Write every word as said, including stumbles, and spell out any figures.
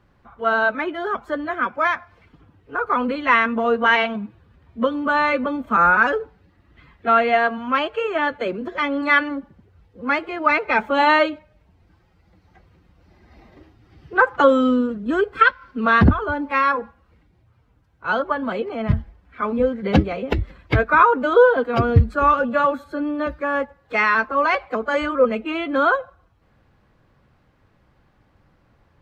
uh, mấy đứa học sinh nó học á, nó còn đi làm bồi bàn, bưng bê, bưng phở, rồi uh, mấy cái uh, tiệm thức ăn nhanh, mấy cái quán cà phê. Nó từ dưới thấp mà nó lên cao. Ở bên Mỹ này nè, hầu như đều vậy. Rồi có đứa rồi so, vô xin trà toilet cầu tiêu đồ này kia nữa.